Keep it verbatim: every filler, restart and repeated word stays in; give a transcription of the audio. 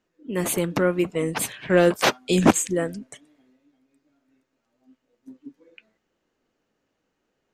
Nació en Providence, Rhode Island.